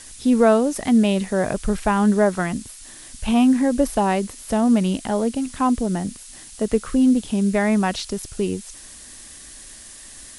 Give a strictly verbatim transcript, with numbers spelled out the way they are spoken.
He rose and made her a profound reverence, paying her besides so many elegant compliments that the queen became very much displeased.